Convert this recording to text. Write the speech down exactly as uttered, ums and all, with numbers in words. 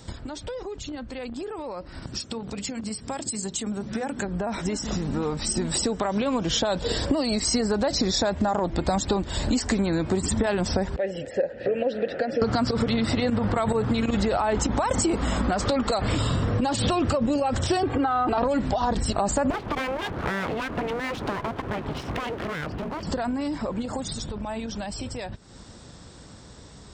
На что я очень отреагировала, что причем здесь партии, зачем этот пиар, когда здесь все, всю проблему решают, ну и все задачи решает народ, потому что он искренне, принципиален в своих позициях. Может быть, в конце концов референдум проводят не люди, а эти партии. Настолько, настолько был акцент на, на роль партии. А с одной стороны, я понимаю, что это политическая игра. С другой стороны, мне хочется, чтобы моя Южная Осетия